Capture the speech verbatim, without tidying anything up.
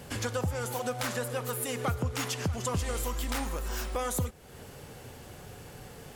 Je te fais un son de plus, j'espère que c'est pas trop kitsch. Pour changer un son qui move, pas un son